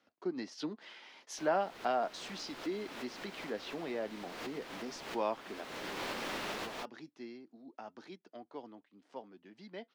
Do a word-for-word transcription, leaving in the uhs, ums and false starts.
connaissons, cela a suscité des spéculations et a alimenté l'espoir que la planète pourrait abriter ou abrite encore donc une forme de vie, mais